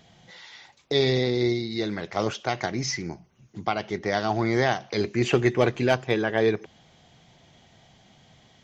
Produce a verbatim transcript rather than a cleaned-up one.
Eh, y el mercado está carísimo. Para que te hagas una idea, el piso que tú alquilaste en la calle